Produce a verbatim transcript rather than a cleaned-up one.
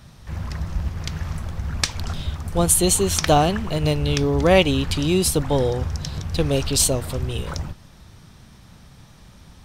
Once this is done, and then you're ready to use the bowl to make yourself a meal.